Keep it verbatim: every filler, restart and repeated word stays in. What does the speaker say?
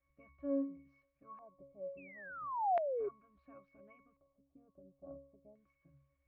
Their furnace Joe had the taken hold, found themselves unable to secure themselves against them.